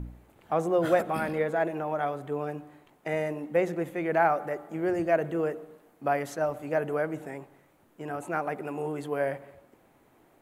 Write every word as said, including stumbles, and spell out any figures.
I was a little wet behind the ears. I didn't know what I was doing, and basically figured out that you really got to do it by yourself. You got to do everything. You know, it's not like in the movies where